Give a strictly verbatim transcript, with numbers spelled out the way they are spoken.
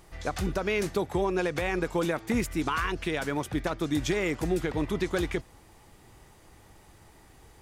Appuntamento con le band, con gli artisti, ma anche abbiamo ospitato D J, comunque con tutti quelli che